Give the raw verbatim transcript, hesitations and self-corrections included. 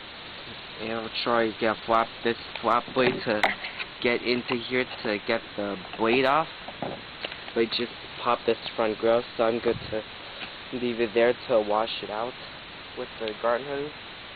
And I'll try to get flap this flap blade to get into here to get the blade off. But just pop this front grill, so I'm good to leave it there to wash it out with the garden hose.